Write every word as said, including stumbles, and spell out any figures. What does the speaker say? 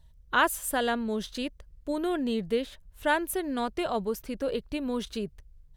আস সালাম মসজিদ পুনর্নির্দেশ ফ্রান্সের নঁতে অবস্থিত একটি মসজিদ।